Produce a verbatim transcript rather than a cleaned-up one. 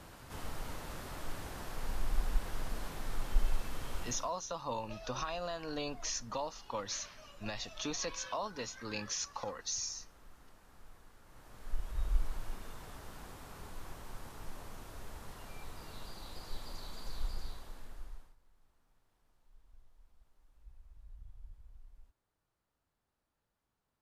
It is also home to Highland Links Golf Course, Massachusetts' oldest links course.